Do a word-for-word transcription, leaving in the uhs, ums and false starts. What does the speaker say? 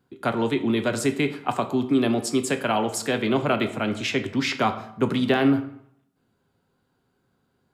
Karlovy univerzity a fakultní nemocnice Královské Vinohrady František Duška. Dobrý den.